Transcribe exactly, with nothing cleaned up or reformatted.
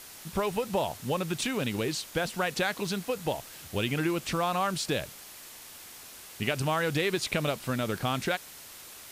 pro football. One of the two, anyways. Best right tackles in football. What are you going to do with Teron Armstead? You got Demario Davis coming up for another contract.